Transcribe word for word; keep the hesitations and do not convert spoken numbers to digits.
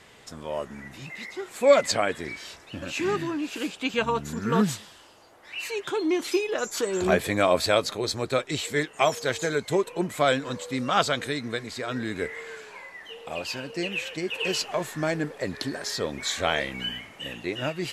worden. Wie bitte? Vorzeitig. Ich höre wohl nicht richtig, Herr Hotzenplotz. Sie können mir viel erzählen. Drei Finger aufs Herz, Großmutter. Ich will auf der Stelle tot umfallen und die Masern kriegen, wenn ich Sie anlüge. Außerdem steht es auf meinem Entlassungsschein. Den habe ich